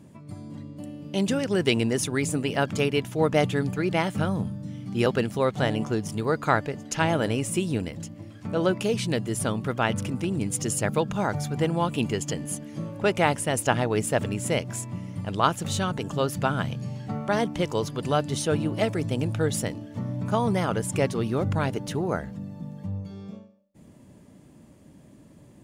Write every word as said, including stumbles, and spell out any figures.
Enjoy living in this recently updated four-bedroom, three-bath home. The open floor plan includes newer carpet, tile, and A C unit. The location of this home provides convenience to several parks within walking distance, quick access to Highway seventy-six, and lots of shopping close by. Brad Pickles would love to show you everything in person. Call now to schedule your private tour.